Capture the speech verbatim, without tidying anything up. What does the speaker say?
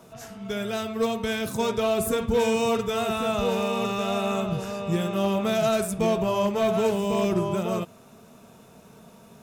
دلم رو به خدا سپردم، یه نامه از بابام آوردم.